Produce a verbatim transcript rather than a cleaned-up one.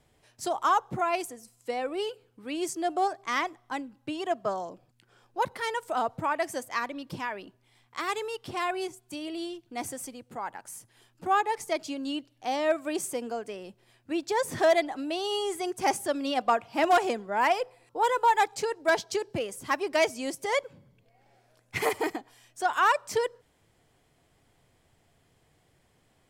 So our price is very reasonable and unbeatable. What kind of uh, products does Atomy carry? Atomy carries daily necessity products, products that you need every single day. We just heard an amazing testimony about Hemohim, right? What about our toothbrush toothpaste? Have you guys used it? So our toothbrush